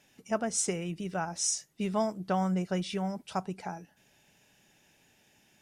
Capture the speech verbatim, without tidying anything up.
Herbacées vivaces vivant dans les régions tropicales.